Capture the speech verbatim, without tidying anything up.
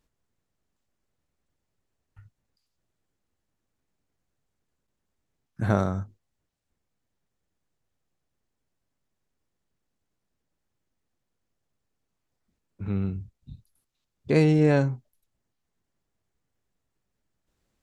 Ờ, ừ. cái ờ,